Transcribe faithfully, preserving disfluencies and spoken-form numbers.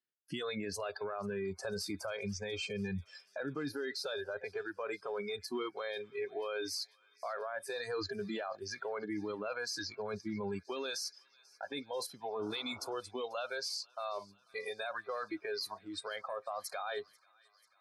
feeling is like around the Tennessee Titans nation, and everybody's very excited. I think everybody going into it when it was, all right, Ryan Tannehill is going to be out. Is it going to be Will Levis? Is it going to be Malik Willis? I think most people were leaning towards Will Levis um, in that regard because he's Ran Carthon's guy.